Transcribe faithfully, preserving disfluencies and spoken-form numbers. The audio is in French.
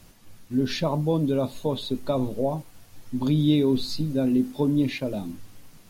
Le charbon de la fosse Cavrois brillait aussi dans les premiers chalands.